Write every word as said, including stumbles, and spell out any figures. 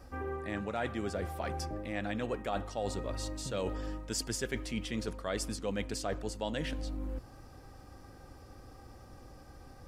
And what I do is I fight, and I know what God calls of us. So the specific teachings of Christ is go make disciples of all nations.